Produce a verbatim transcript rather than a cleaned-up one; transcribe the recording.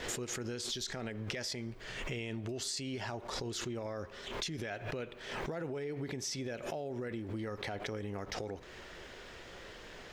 foot for this, just kind of guessing, and we'll see how close we are to that. But right away, we can see that already we are calculating our total.